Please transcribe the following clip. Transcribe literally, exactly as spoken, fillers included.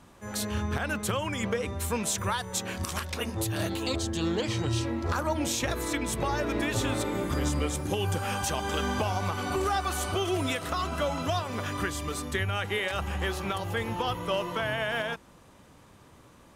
Panettone baked from scratch, crackling turkey. It's delicious. Our own chefs inspire the dishes. Christmas pud, chocolate bomb. Grab a spoon, you can't go wrong. Christmas dinner here is nothing but the best.